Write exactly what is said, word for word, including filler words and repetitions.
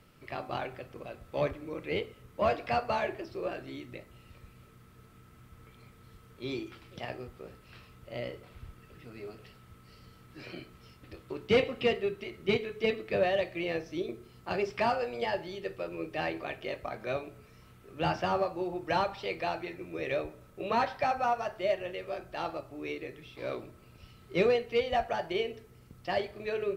का बाढ़ का तो आज पौज मोरे पौज का बाढ़ का सो आज ईद ये यागो को जो भी होता o tempo que do desde o tempo que eu era criancinha arriscava minha vida para montar em qualquer pagão, laçava burro bravo, chegava ele no moeirão, o macho cavava a terra, levantava a poeira do chão. Eu entrei lá para dentro, saí com meu